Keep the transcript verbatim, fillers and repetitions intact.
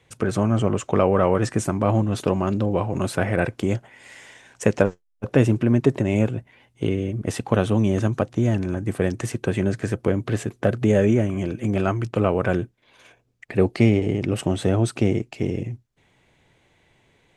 personas o a los colaboradores que están bajo nuestro mando, bajo nuestra jerarquía. Se trata de simplemente tener eh, ese corazón y esa empatía en las diferentes situaciones que se pueden presentar día a día en el, en el ámbito laboral. Creo que los consejos que, que,